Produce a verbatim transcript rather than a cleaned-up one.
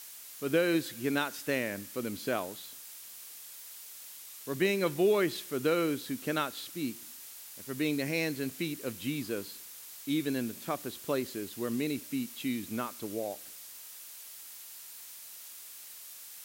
for those who cannot stand for themselves, for being a voice for those who cannot speak, and for being the hands and feet of Jesus, even in the toughest places where many feet choose not to walk.